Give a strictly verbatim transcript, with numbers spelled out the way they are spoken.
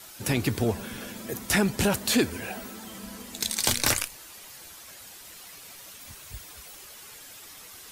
Jag tänker på temperatur.